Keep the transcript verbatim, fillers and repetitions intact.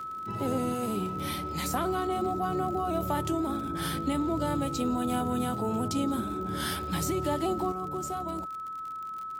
Hey, nasanga ne mukwano gwoyo Fatuma ne mugambe kimonyabonya ku mutima maziga genkulukusa bwe